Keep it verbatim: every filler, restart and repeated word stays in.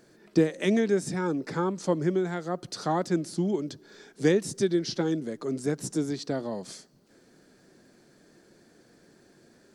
Der Engel des Herrn kam vom Himmel herab, trat hinzu und wälzte den Stein weg und setzte sich darauf.